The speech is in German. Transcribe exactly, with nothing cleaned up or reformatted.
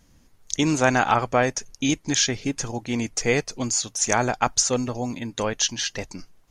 In seiner Arbeit "Ethnische Heterogenität und soziale Absonderung in deutschen Städten.